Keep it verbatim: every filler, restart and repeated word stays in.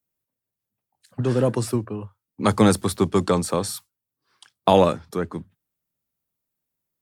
Kdo teda postoupil? Nakonec postoupil Kansas, ale to jako